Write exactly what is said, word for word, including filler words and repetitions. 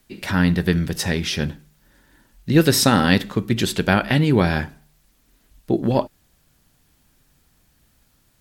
kind of invitation. The other side could be just about anywhere. But what